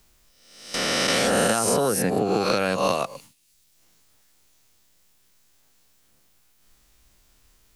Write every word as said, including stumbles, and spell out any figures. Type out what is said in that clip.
いや、そうですね、ここからやっぱ